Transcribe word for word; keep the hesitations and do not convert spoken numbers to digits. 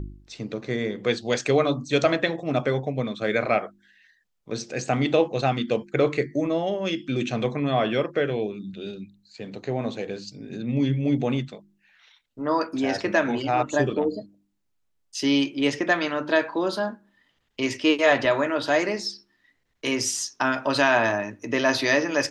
Siento que, pues, pues que bueno, yo también tengo como un apego con Buenos Aires raro. Pues está mi top, o sea, mi top creo que uno y luchando con Nueva York, pero eh, siento que Buenos Aires es muy, muy bonito. O No, y sea, es es que una también cosa otra absurda. cosa, sí, y es que también otra cosa es que allá Buenos Aires es, ah, o sea, de las ciudades en las